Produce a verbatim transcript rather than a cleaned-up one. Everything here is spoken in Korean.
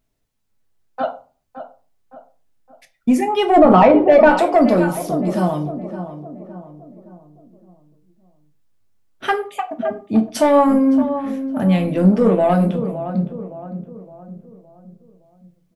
이승기보다 나이대가 조금 더 있어, 이 사람이. 한창, 한, 이천, 아니야, 연도를 말하긴 좀 그렇고.